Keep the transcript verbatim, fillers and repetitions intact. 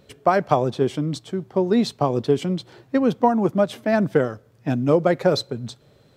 By politicians to police politicians, it was born with much fanfare and no bicuspids.